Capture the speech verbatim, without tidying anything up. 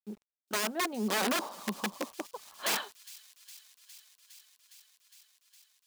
라면인가요?